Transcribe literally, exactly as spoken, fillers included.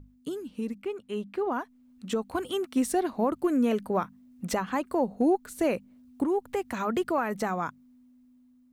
ᱤᱧ ᱦᱤᱨᱠᱟᱹᱧ ᱟᱹᱭᱠᱟᱹᱣᱟ ᱡᱚᱠᱷᱚᱱ ᱤᱧ ᱠᱤᱥᱟᱹᱬ ᱦᱚᱲ ᱠᱚᱧ ᱧᱮᱞ ᱠᱚᱣᱟ ᱡᱟᱦᱟᱸᱭ ᱠᱚ ᱦᱩᱠ ᱥᱮ ᱠᱨᱩᱠ ᱛᱮ ᱠᱟᱹᱣᱰᱤ ᱠᱚ ᱟᱨᱡᱟᱣᱟ ᱾